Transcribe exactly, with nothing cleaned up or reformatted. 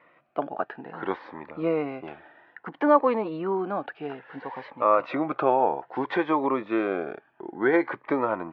것 같은데요. 그렇습니다. 예. 예. 급등하고 있는 이유는 어떻게 분석하십니까? 아, 지금부터 구체적으로 이제 왜 급등하는지